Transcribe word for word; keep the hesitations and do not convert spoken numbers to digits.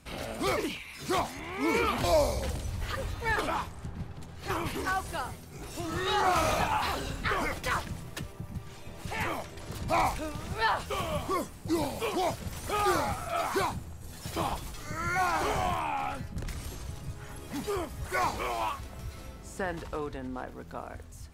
Send Odin my regards.